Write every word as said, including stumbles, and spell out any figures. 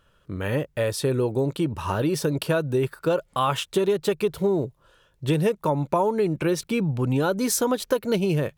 मैं ऐसे लोगों की भारी संख्या देख कर आश्चर्यचकित हूँ जिन्हें कॉम्पाउंड इंट्रेस्ट की बुनियादी समझ तक नहीं है।